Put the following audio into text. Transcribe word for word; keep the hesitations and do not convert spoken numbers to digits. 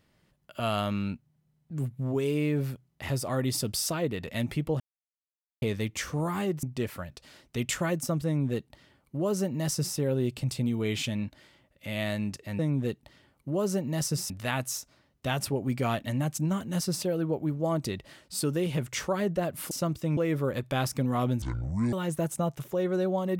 um, wave has already subsided, and people, hey, they tried different. They tried something that wasn't necessarily a continuation, and and thing that wasn't necessary. That's that's what we got, and that's not necessarily what we wanted. So they have tried that something flavor at Baskin Robbins and realized that's not the flavor they wanted.